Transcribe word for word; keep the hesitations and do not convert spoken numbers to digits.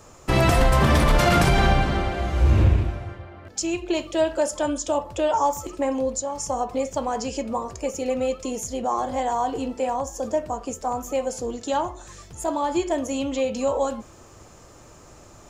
Chief collector customs doctor Asif Mahmood जा साहब ने समाजी खिदमात के सिले में तीसरी बार हैराल इम्तियाज सदर पाकिस्तान से वसूल किया। समाजी तंजीम, रेडियो और